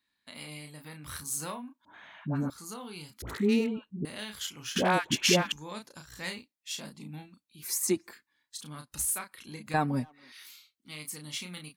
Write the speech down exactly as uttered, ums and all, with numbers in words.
לבין מחזור. המחזור יתחיל בערך שלושה עד שישה שבועות אחרי שהדימום יפסיק. זאת אומרת, פסק לגמרי. אצל נשים